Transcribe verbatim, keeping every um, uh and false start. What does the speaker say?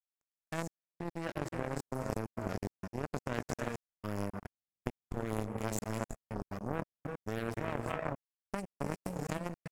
And maybe as well as the other side there, Bitcoin, there as well. Thankfully,